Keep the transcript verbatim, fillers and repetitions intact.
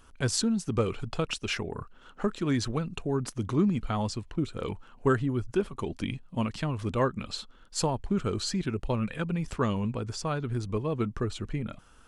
As soon as the boat had touched the shore, Hercules went towards the gloomy palace of Pluto, where he with difficulty, on account of the darkness, saw Pluto seated upon an ebony throne by the side of his beloved Proserpina.